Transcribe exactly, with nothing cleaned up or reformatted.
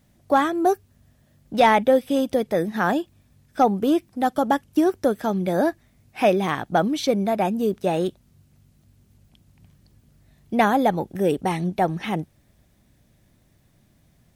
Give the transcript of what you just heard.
quá mức. Và đôi khi tôi tự hỏi, không biết nó có bắt chước tôi không nữa, hay là bẩm sinh nó đã như vậy. Nó là một người bạn đồng hành.